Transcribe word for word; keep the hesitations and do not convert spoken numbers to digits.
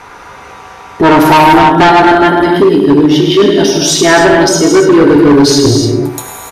Però fa augmentar la demanda química d'oxigen associada a la seva biodegradació.